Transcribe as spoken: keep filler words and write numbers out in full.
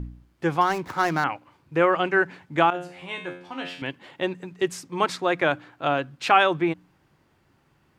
divine timeout. They were under God's hand of punishment, and it's much like a, a child being